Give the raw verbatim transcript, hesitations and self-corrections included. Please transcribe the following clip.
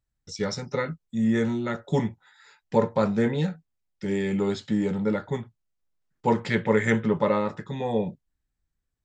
Universidad Central y en la C U N. Por pandemia te lo despidieron de la C U N. Porque, por ejemplo, para darte como